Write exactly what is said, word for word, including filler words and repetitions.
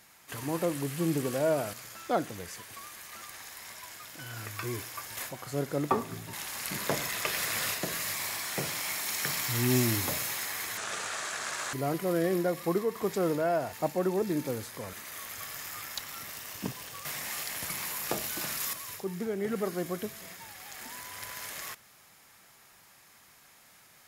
Tomato గుజ్జు ఉంది కదా దాంట్లో వేసి అది ఒక్కసారి కలుపు. దాంట్లోనే ఇందాక పొడి కొట్టుకొచ్చావు కదా ఆ పొడి కూడా దీంట్లో వేసుకోవాలి. కొద్దిగా నీళ్లు పడతాయి పట్టు.